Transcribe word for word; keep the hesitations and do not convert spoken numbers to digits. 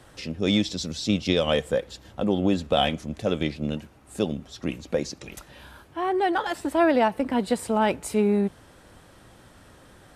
who are used to sort of C G I effects and all the whiz-bang from television and film screens, basically? Uh, no, not necessarily. I think I just like to